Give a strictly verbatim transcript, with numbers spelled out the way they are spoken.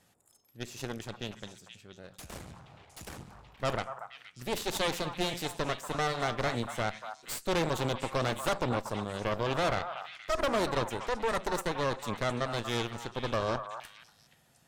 dwieście siedemdziesiąt pięć będzie, coś mi się wydaje. Dobra, dwieście sześćdziesiąt pięć jest to maksymalna granica, z której możemy pokonać za pomocą rewolwera. Dobra, moi drodzy, to było na tyle z tego odcinka. Mam nadzieję, że wam się podobało.